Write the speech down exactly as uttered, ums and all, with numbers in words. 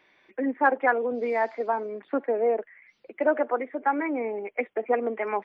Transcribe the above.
pensar que algún día che van suceder. Creo que por iso tamén é especialmente mo